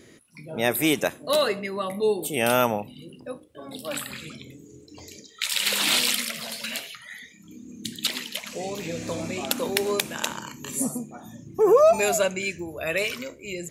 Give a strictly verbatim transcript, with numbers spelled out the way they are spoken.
Minha vida. Oi, meu amor. Te amo. Eu amo você. Hoje eu tomei todas. Meus amigos Arênio e